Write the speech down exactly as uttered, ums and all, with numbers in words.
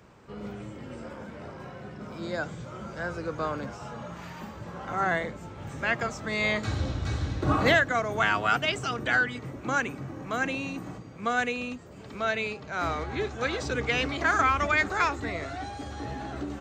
Yeah, that's a good bonus. All right, back up spin. There go to Wow Wow. They so dirty. Money, money, money, money. Oh, you, well, you should have gave me her all the way across then.